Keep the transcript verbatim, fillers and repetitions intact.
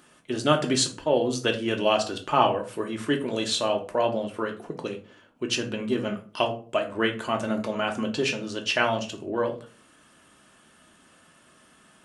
It is not to be supposed that he had lost his power, for he frequently solved problems very quickly, which had been given out by great continental mathematicians as a challenge to the world.